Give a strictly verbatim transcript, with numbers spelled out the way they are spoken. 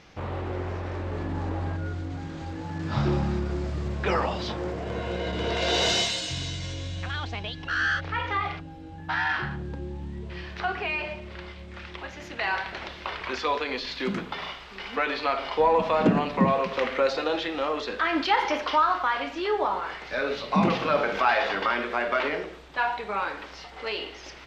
Girls. Hello, Cindy. Hi, Tut. Okay. What's this about? This whole thing is stupid. Freddie's not qualified to run for Auto Club president, and she knows it. I'm just as qualified as you are. As Auto Club advisor, mind if I butt in? Doctor Barnes, please.